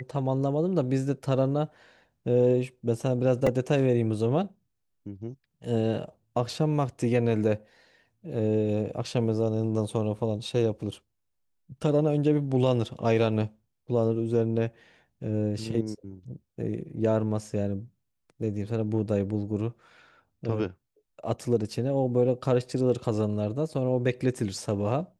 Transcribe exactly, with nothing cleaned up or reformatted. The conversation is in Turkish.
tam anlamadım da bizde tarhana, e, mesela biraz daha detay vereyim o zaman. Hı hı. E, Akşam vakti genelde, e, akşam ezanından sonra falan şey yapılır. Tarhana önce bir bulanır, ayranı bulanır, üzerine e, şey, Hmm. e, yarması yani, ne diyeyim sana, buğday bulguru e, Tabii. atılır içine. O böyle karıştırılır kazanlarda. Sonra o bekletilir sabaha.